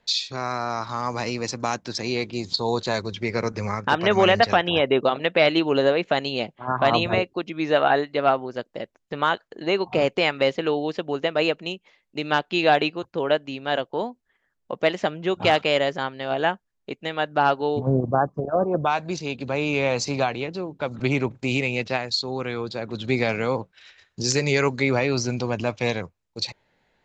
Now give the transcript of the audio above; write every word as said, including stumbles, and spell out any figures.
अच्छा। हाँ भाई, वैसे बात तो सही है कि सोच है, कुछ भी करो दिमाग तो हमने बोला परमानेंट था फनी चलता है। है, देखो हमने पहले ही बोला था भाई फनी है। हाँ हाँ फनी भाई। में कुछ भी सवाल जवाब हो सकता है। दिमाग, देखो हाँ कहते हैं हम वैसे लोगों से बोलते हैं भाई अपनी दिमाग की गाड़ी को थोड़ा धीमा रखो और पहले समझो क्या हाँ, कह रहा है सामने वाला, इतने मत भागो। वही बात सही है, और ये बात भी सही है कि भाई ये ऐसी गाड़ी है जो कभी रुकती ही नहीं है, चाहे सो रहे हो चाहे कुछ भी कर रहे हो। जिस दिन ये रुक गई भाई, उस दिन तो मतलब फिर कुछ है